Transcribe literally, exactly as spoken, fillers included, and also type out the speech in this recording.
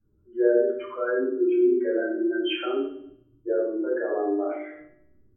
Cəbir Tugayın özünün qələmindən çıxan yadımda qalanlar.